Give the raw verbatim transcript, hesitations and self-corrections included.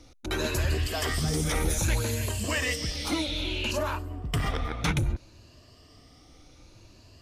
With it, crew drop.